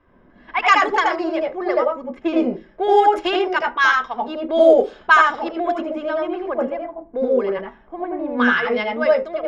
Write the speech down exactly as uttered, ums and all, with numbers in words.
ไอ้การพูดจาดีเนี่ยพูดเลยว่ากูทินกูทินกับปากของอีปูปากของอีปูจริงๆแล้วนี่ไม่ควรจะเรียกว่าปูเลยนะเพราะมันมีหมาอยู่ในนั้นด้วยต้อง